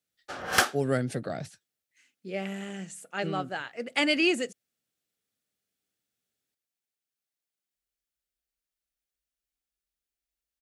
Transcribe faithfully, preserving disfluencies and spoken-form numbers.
or room for growth. Yes, I mm. love that. And it is, it's